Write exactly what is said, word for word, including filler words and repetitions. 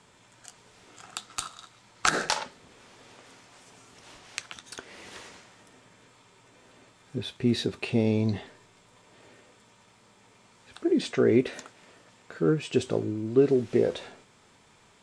This piece of cane is pretty straight, curves just a little bit